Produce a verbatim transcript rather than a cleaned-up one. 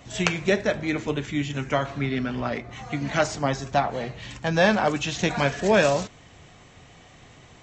So you get that beautiful diffusion of dark, medium, and light. You can customize it that way. And then I would just take my foil